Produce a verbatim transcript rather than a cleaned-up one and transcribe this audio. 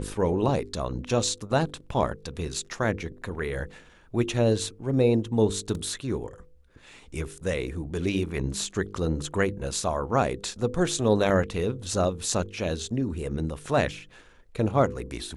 throw light on just that part of his tragic career which has remained most obscure. If they who believe in Strickland's greatness are right, the personal narratives of such as knew him in the flesh can hardly be